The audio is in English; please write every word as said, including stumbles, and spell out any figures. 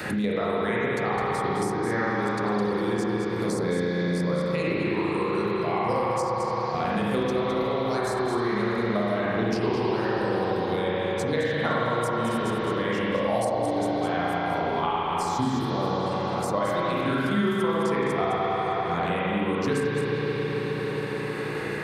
It'd be about random topics. So we sit down and just tell him what it is. He'll say, it's like, hey, you heard of Bob Ross? Uh, and then he'll tell the whole life story and everything about that. And we'll joke around along the way. So we actually kind of learn some useful information, but also just laugh a lot. It's super fun. Uh, so I think if you're here from TikTok, uh, and you were just